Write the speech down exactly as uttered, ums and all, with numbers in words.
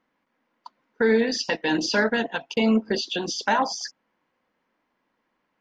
Cruz had been servant of King Christian's spouse.